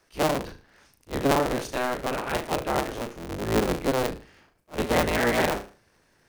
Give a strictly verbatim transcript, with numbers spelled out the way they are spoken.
killed your daughters there, but I thought daughters looked really good. But again, area